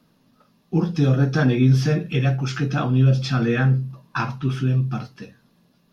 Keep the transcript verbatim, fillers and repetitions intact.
Urte horretan egin zen Erakusketa Unibertsalean hartu zuen parte.